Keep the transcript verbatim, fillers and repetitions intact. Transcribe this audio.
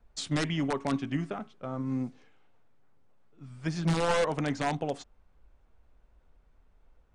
maybe you would want to do that. Um, this is more of an example of